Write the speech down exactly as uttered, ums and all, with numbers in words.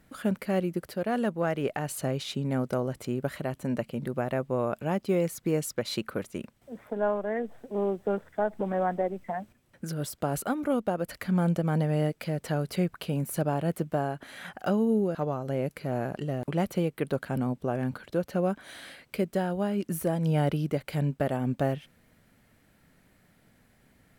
خوێندکاری دکتۆرا لە بواری ئاسایشی نێودەوڵەتی بەخێراتن دەکەین دووبارە بۆ رادیۆ اس بی اس بەشی کوردی. سلااو ڕێز و زۆر سپاس بۆ میوانداریتان. زۆر سپاس. ئەمڕۆ بابەتەکەمان دەمانەوێت کە تاوتوێ بکەین سەبارەت بە ئەو هەواڵەیە کە لە وڵاتە یەکگرتووەکانەوە بڵاویان کردوتەوە کە داوای زانیاری دەکەن بەرامبەر